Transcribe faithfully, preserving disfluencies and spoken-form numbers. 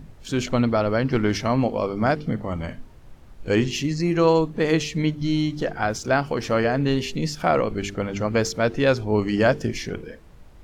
حفظش کنه، بنابراین جلوی شما مقاومت میکنه. داری چیزی رو بهش میگی که اصلا خوشایندش نیست خرابش کنه، چون قسمتی از هویتش شده.